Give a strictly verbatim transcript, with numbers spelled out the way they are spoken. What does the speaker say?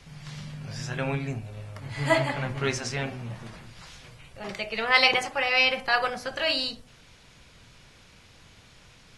No se salió muy lindo, pero fue una improvisación. Bueno, te queremos dar las gracias por haber estado con nosotros y